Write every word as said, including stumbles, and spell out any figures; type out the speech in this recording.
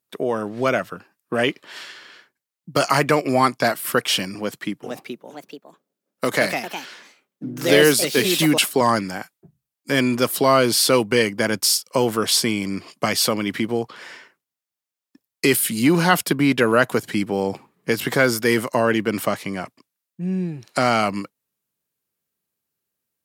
or whatever, right? But I don't want that friction with people. With people. With people. Okay. Okay. okay. There's, There's a, a huge, huge flaw in that. And the flaw is so big that it's overseen by so many people. If you have to be direct with people, it's because they've already been fucking up. Mm. Um,